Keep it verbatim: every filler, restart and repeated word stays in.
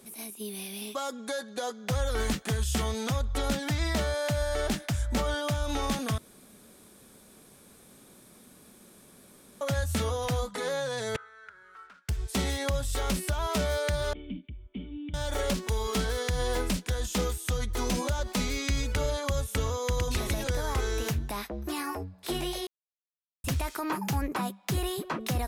Es así, bebé. Pa' que te acuerdes que yo no te olvidé. Volvámonos. Beso que de... Si vos ya sabes, me repodés que yo soy tu gatito y vos sos mi bebé. Yo soy tu gatita, miau, kitty. Sienta como un daiquiri. Quiero